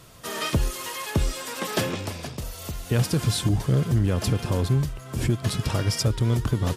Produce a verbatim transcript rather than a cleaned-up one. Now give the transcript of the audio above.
Erste Versuche im Jahr zweitausend führten zu Tageszeitungen privater